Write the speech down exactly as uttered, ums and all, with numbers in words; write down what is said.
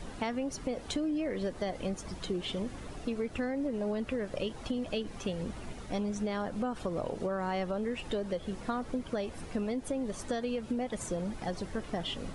Having spent two years at that institution, he returned in the winter of eighteen eighteen and is now at Buffalo, where I have understood that he contemplates commencing the study of medicine as a profession.